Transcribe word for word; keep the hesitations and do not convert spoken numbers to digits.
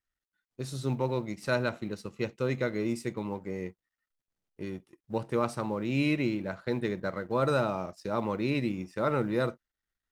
Eso es un poco quizás la filosofía estoica que dice como que eh, vos te vas a morir y la gente que te recuerda se va a morir y se van a olvidar